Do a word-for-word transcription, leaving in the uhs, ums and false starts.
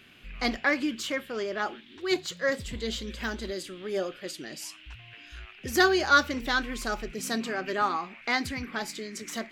and argued cheerfully about which Earth tradition counted as real Christmas. Zoe often found herself at the center of it all, answering questions, accepting